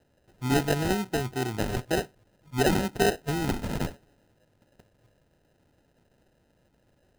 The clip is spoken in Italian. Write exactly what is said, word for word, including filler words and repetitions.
lievemente incurvate, bianche e nere.